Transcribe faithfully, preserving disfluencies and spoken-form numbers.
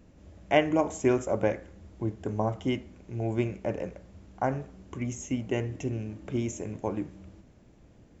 en bloc sales are back with the market moving at an unprecedented pace and volume